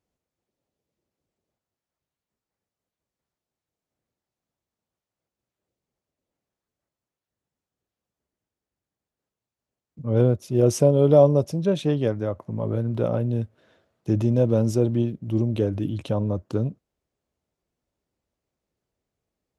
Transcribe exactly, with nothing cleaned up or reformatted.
Evet, ya sen öyle anlatınca şey geldi aklıma. Benim de aynı dediğine benzer bir durum geldi ilk anlattığın.